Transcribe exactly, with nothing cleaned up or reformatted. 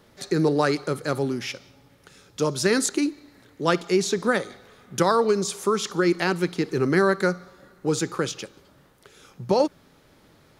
in the light of evolution. Dobzhansky, like Asa Gray, Darwin's first great advocate in America, was a Christian. Both